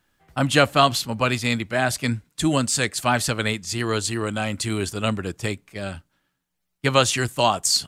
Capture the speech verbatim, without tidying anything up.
I'm Jeff Phelps. My buddy's Andy Baskin. two one six, five seven eight, zero zero nine two is the number to take. Uh, give us your thoughts